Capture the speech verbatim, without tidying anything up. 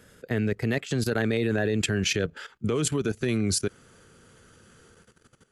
And the connections that I made in that internship, those were the things that